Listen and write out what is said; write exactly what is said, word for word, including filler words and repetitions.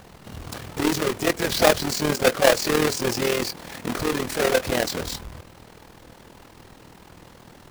These are addictive substances that cause serious disease, including fatal cancers.